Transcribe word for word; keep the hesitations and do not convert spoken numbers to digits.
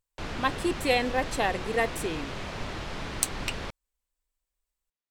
ma kite en rachar gi rateng'.